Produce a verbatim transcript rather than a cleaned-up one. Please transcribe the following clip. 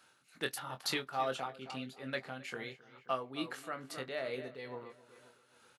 the top two college hockey teams in the country a week from today, the day we're